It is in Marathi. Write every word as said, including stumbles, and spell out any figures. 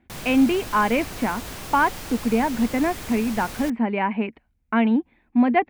एन डी आर एफच्या पाच तुकड्या घटनास्थळी दाखल झाल्या आहेत आणि मदत